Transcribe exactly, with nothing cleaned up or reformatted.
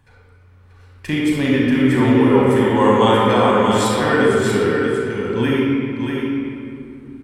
Teach me to do your will, for you are my God, my spirit is good. Lead, lead.